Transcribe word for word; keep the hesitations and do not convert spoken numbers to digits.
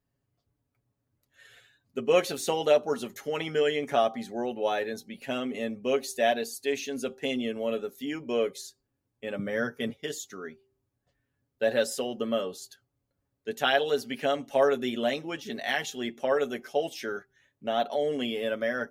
The books have sold upwards of twenty million copies worldwide and has become, in book statisticians' opinion, one of the few books in American history that has sold the most. The title has become part of the language and actually part of the culture, not only in America.